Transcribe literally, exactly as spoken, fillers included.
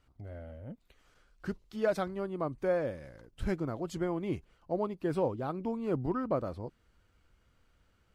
네. 급기야 작년 이맘때 퇴근하고 집에 오니 어머니께서 양동이에 물을 받아서